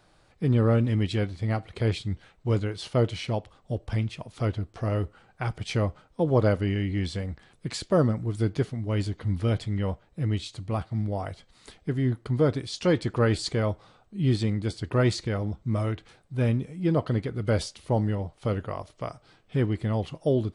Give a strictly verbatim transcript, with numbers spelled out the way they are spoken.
in your own image editing application, whether it's Photoshop or PaintShop Photo Pro, Aperture, or whatever you're using. Experiment with the different ways of converting your image to black and white. If you convert it straight to grayscale using just a grayscale mode, then you're not going to get the best from your photograph. But here we can alter all the